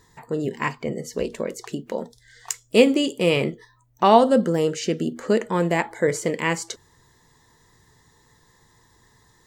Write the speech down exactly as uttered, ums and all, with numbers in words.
when you act in this way towards people. In the end, all the blame should be put on that person as to